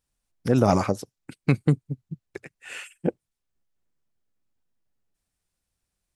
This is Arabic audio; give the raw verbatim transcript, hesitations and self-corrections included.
الا على حسب.